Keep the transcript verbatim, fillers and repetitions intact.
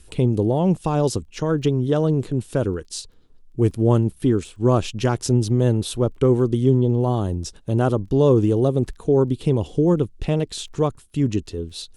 came the long files of charging, yelling Confederates. With one fierce rush, Jackson's men swept over the Union lines, and at a blow the eleventh Corps became a horde of panic-struck fugitives.